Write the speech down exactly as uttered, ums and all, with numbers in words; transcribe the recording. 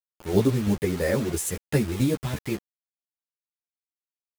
கோதுமை மூட்டையில ஒரு செத்த எலிய பார்த்தேன்.